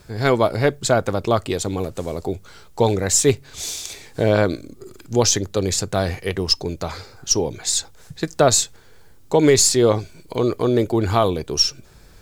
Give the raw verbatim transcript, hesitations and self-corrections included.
He, ovat, he säätävät lakia samalla tavalla kuin kongressi Washingtonissa tai eduskunta Suomessa. Sitten taas komissio on, on niin kuin hallitus.